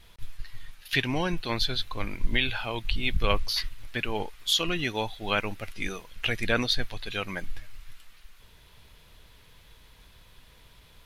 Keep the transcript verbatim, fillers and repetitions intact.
Firmó entonces con Milwaukee Bucks, pero solo llegó a jugar un partido, retirándose posteriormente.